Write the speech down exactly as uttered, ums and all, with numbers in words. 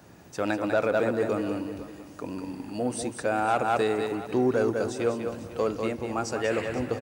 Se van a encontrar de repente con, con música, arte, cultura, educación, todo el tiempo, más allá de los puntos